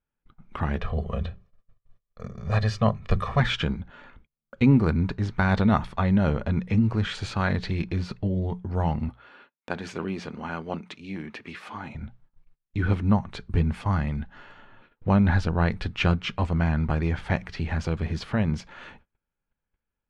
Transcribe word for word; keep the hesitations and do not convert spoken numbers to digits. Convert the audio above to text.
cried Hallward. "That is not the question. England is bad enough, I know, and English society is all wrong. That is the reason why I want you to be fine. You have not been fine. One has a right to judge of a man by the effect he has over his friends.